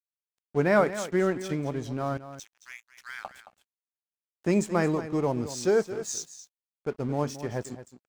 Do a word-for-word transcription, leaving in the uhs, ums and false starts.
We're now experiencing what is known as drought. Things may look good on the surface, but the moisture hasn't